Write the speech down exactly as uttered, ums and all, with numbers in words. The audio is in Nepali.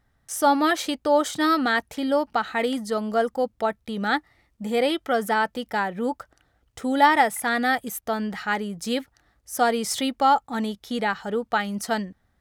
समशीतोष्ण माथिल्लो पाहाडी जङ्गलको पट्टीमा धेरै प्रजातिका रुख, ठुला र साना स्तनधारी जीव, सरीसृप अनि किराहरू पाइन्छन्।